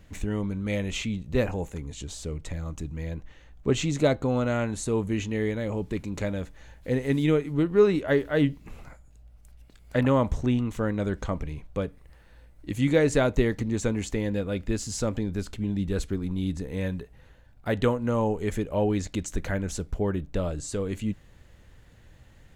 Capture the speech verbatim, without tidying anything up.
through him, and man, is she that whole thing is just so talented, man. What she's got going on is so visionary, and I hope they can kind of and, and you know really I, I I know I'm pleading for another company, but if you guys out there can just understand that like this is something that this community desperately needs, and I don't know if it always gets the kind of support it does. So if you